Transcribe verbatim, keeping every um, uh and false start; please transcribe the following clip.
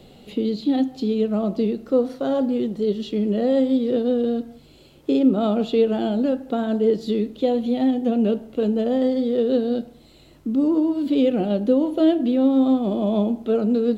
Puis a-t-il rendu qu'au fallu déjeuner, et mangera le pain les yeux qui vient dans notre peneille, bouvira d'eau vin bien pour nous